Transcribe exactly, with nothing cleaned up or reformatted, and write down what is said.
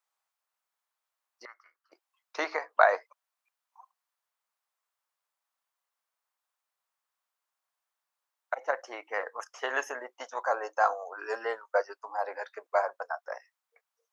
जी जी ठीक है, बाय। अच्छा ठीक है, उस ठेले से लिट्टी चोखा लेता हूँ, ले ले लूंगा जो तुम्हारे घर के बाहर बनाता है।